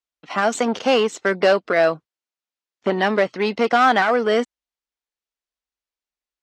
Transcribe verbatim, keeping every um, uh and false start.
Housing case for GoPro. The number three pick on our list